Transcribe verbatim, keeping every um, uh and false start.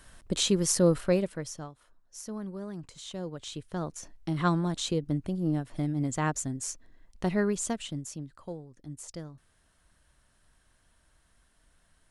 But she was so afraid of herself, so unwilling to show what she felt and how much she had been thinking of him in his absence, that her reception seemed cold and still.